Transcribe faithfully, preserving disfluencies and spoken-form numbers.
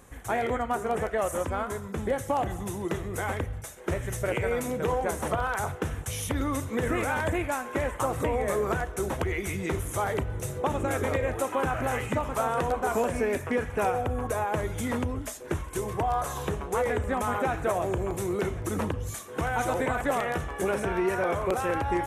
Hay algunos más grosos que otros, ¿ah? ¿eh? Bien pop. Es impresionante, muchachos. Sigan, sigan, que esto sigue. Vamos a definir esto por aplausos. José despierta. Atención, muchachos. A continuación, una servilleta para José del T I F.